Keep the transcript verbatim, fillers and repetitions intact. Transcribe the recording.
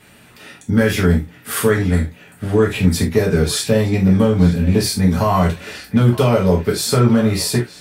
Measuring, frailing, working together, staying in the moment and listening hard. No dialogue, but so many sick